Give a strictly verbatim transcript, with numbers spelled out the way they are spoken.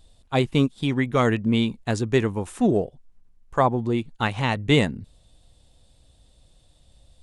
I think he regarded me as a bit of a fool. Probably I had been.